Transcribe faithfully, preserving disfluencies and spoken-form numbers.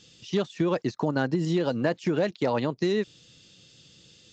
Sur est-ce qu'on a un désir naturel qui est orienté